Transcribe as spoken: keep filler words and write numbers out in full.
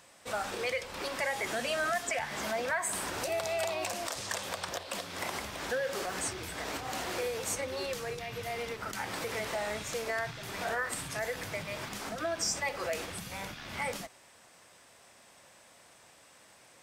メルピン空手ドリームマッチが始まります。イエーイ。どういう子が欲しいですかね。で、一緒に盛り上げられる子が来てくれたら嬉しいなって思います。軽くてね、物落ちしない子がいいですね。はい。